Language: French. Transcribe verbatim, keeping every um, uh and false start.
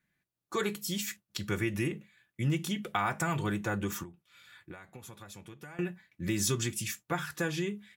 collectifs qui peuvent aider une équipe à atteindre l'état de flow. La concentration totale, les objectifs partagés